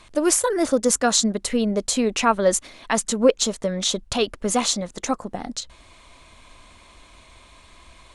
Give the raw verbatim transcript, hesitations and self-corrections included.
There was some little discussion between the two travellers as to which of them should take possession of the truckle bed.